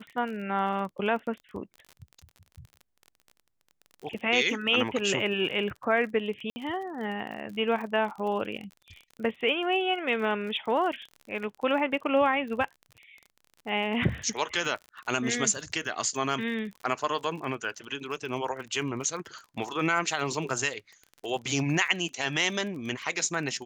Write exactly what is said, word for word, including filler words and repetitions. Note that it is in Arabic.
اصلا آه، كلها فاست فود. كفايه اوكي، انا كميه ما كنتش ال ال الكارب اللي فيها، آه، دي لوحدها حوار يعني. بس anyway يعني م- م- مش حوار يعني، كل واحد بياكل اللي هو عايزه بقى. آه، مش حوار كده. انا مش مم، مساله كده اصلا. انا مم، انا فرضا انا تعتبرين دلوقتي ان انا بروح الجيم مثلا، المفروض ان انا امشي على نظام غذائي، هو بيمنعني تماما من حاجه اسمها النشويات.